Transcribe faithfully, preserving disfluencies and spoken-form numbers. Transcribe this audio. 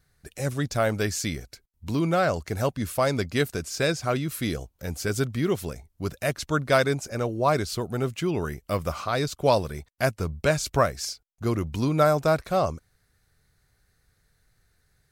every time they see it. Blue Nile can help you find the gift that says how you feel and says it beautifully, with expert guidance and a wide assortment of jewelry of the highest quality at the best price. Go to Blue Nile dot com.